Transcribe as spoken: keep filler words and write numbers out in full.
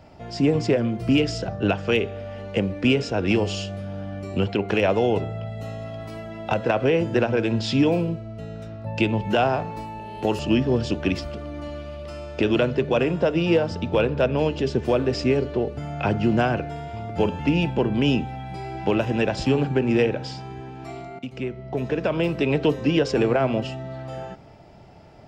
Ciencia empieza la fe, empieza Dios, nuestro Creador, a través de la redención que nos da por su Hijo Jesucristo, que durante cuarenta días y cuarenta noches se fue al desierto a ayunar por ti y por mí, por las generaciones venideras, y que concretamente en estos días celebramos